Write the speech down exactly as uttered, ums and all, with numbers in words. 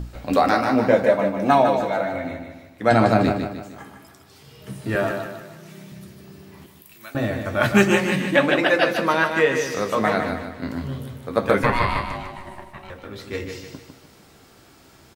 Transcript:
Untuk anak-anak muda zaman now sekarang ini. Gimana Mas Andi? Ya. Gimana ya kata? Yang penting tetap semangat guys. Tetap semangat. Tetap terus. Ya terus guys.